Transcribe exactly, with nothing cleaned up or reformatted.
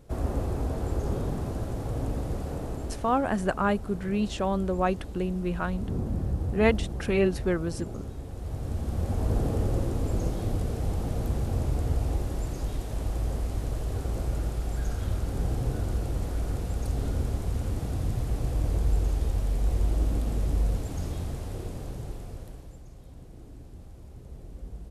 As far as the eye could reach on the white plain behind, red trails were visible.